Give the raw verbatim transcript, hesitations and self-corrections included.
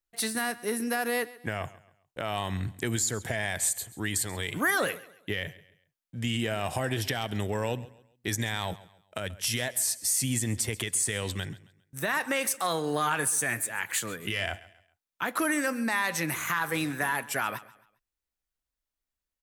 Isn't that, isn't that it? No. Um, it was surpassed recently. Really? Yeah. The uh, hardest job in the world is now a Jets season ticket salesman. That makes a lot of sense, actually. Yeah. I couldn't imagine having that job.